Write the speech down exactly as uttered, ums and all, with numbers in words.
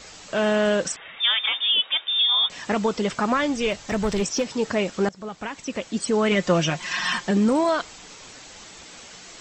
э, работали в команде, работали с техникой, у нас была практика и теория тоже. Но